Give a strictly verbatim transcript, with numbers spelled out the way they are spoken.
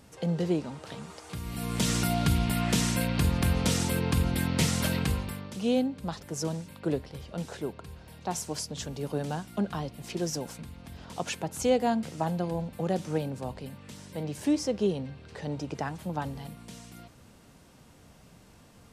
in Bewegung bringt. Gehen macht gesund, glücklich und klug. Das wussten schon die Römer und alten Philosophen. Ob Spaziergang, Wanderung oder Brainwalking. Wenn die Füße gehen, können die Gedanken wandern.